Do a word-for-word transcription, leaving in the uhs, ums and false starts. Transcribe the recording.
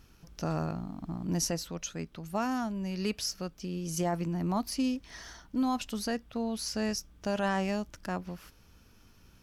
не се случва и това, не липсват и изяви на емоции, но общо взето се старая така в